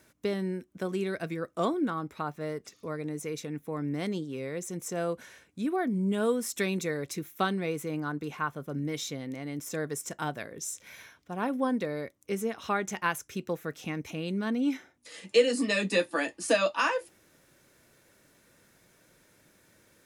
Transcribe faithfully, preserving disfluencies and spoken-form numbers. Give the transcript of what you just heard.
been the leader of your own nonprofit organization for many years, and so you are no stranger to fundraising on behalf of a mission and in service to others. But I wonder, is it hard to ask people for campaign money? It is no different. So I've